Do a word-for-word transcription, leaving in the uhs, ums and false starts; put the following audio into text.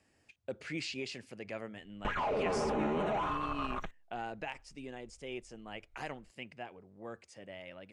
appreciation for the government and like, yes, we want to be uh, back to the United States, and like I don't think that would work today. Like